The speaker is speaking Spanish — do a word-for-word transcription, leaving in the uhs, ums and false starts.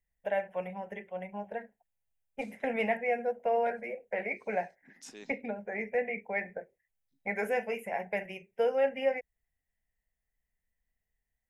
otra, y pones otra y pones otra, y terminas viendo todo el día películas Sí, y no te diste ni cuenta. Entonces pues dice, ay, perdí todo el día